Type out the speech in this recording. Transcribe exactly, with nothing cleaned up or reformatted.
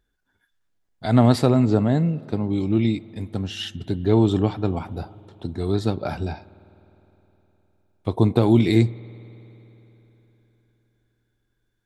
انا مثلا زمان كانوا بيقولوا لي انت مش بتتجوز الواحده لوحدها، انت بتتجوزها باهلها. فكنت اقول ايه؟